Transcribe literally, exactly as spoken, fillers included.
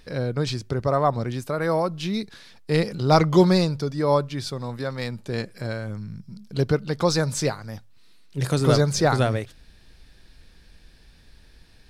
Eh, noi ci preparavamo a registrare oggi e l'argomento di oggi sono ovviamente ehm, le, per- le cose anziane. Le cose, cose da, anziane. Cosa